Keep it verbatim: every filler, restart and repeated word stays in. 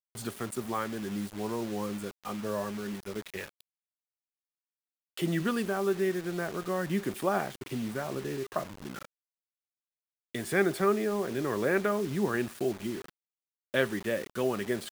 defensive linemen in these one-on-ones at Under Armour and these other camps. Can you really validate it in that regard? You can flash, but can you validate it? Probably not. In San Antonio and in Orlando, you are in full gear every day, going against